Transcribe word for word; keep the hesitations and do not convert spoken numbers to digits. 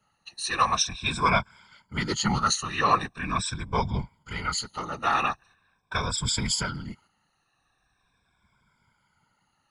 siromašnih izvora. Vidjet ćemo da su i oni prinosili Bogu prinose toga dana kada su se iselili.